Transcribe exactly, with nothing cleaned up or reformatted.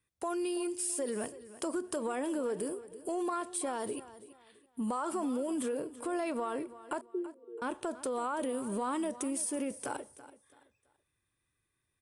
பொன்னியின் செல்வன் தொகுத்து வழங்குவது உமாச்சாரி. பாகம் மூன்று, குலைவாள். நாற்பத்தி ஆறு, வானதி சிரித்தாள்.